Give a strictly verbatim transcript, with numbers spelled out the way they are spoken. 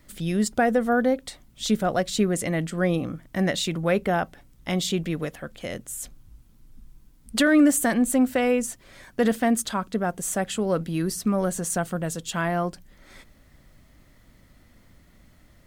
Fused by the verdict, she felt like she was in a dream and that she'd wake up and she'd be with her kids. During the sentencing phase, the defense talked about the sexual abuse Melissa suffered as a child.